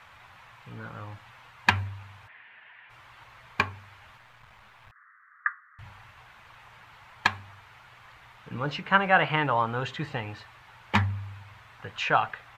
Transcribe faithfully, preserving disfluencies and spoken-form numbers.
No. And once you kind of got a handle on those two things, the chuck